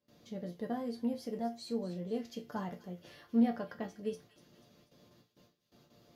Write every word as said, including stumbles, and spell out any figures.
разбираюсь, мне всегда все же легче картой. У меня как раз весь